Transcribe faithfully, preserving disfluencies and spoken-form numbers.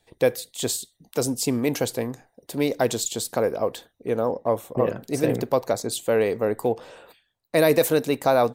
that just doesn't seem interesting to me, I just just cut it out, you know, of, of yeah, even same. If the podcast is very, very cool. And I definitely cut out